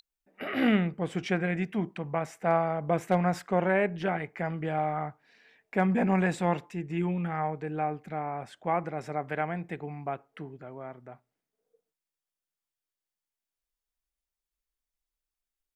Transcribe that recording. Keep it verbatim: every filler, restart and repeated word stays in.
Può succedere di tutto, basta, basta una scorreggia e cambia- cambiano le sorti di una o dell'altra squadra, sarà veramente combattuta, guarda.